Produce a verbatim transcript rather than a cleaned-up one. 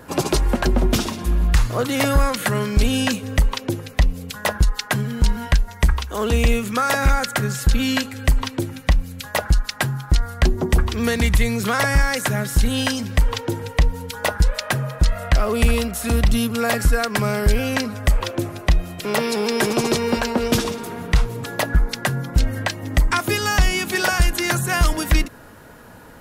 What do you want from me? Mm. Only if my heart could speak. Many things my eyes have seen. Are we in too deep like submarine? Mm-hmm. I feel like if you lie to yourself, if you